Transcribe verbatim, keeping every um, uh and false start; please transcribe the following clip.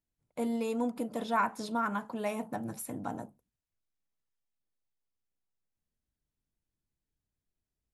اللي ممكن ترجع تجمعنا كلياتنا بنفس البلد.